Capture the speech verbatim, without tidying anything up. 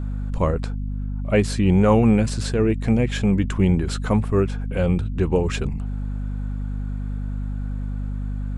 part, I see no necessary connection between discomfort and devotion.